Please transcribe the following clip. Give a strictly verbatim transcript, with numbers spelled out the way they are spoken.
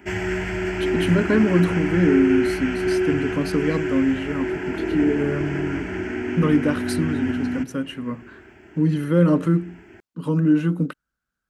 Tu, tu vas quand même retrouver euh, ce, ce système de point de sauvegarde dans les jeux un peu compliqués, euh, dans les Dark Souls, des choses comme ça, tu vois. Où ils veulent un peu rendre le jeu compliqué.